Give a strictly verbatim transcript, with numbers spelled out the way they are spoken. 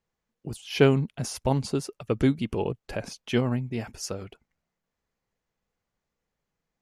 was shown as sponsors of a boogie board test during the episode.